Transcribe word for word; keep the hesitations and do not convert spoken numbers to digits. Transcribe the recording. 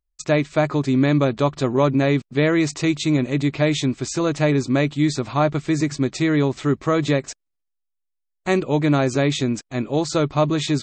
State faculty member Doctor Rod Nave. Various teaching and education facilitators make use of hyperphysics material through projects and organizations, and also publishers,